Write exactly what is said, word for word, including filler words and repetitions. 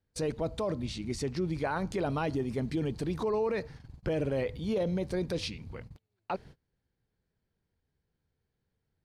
sei quattordici che si aggiudica anche la maglia di campione tricolore per I M trentacinque.